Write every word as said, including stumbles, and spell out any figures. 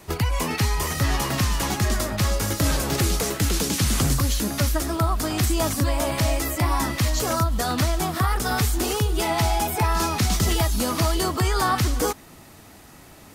Ой, що то за хлопець, як зветься, що до мене гарно сміється, як його любила б.